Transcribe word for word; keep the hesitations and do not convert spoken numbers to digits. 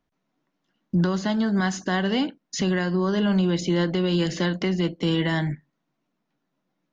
Dos años más tarde, se graduó de la Universidad de Bellas Artes de Teherán.